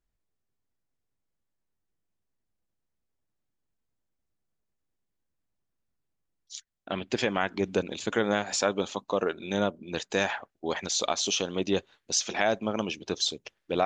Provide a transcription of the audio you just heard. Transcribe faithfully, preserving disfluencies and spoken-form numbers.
انا متفق معاك جدا. الفكره ان احنا ساعات بنفكر اننا بنرتاح واحنا الس- على السوشيال ميديا، بس في الحقيقه دماغنا مش بتفصل.